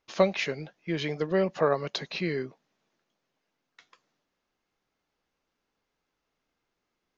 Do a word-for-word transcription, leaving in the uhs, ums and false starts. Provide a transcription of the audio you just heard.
function using the real parameter q.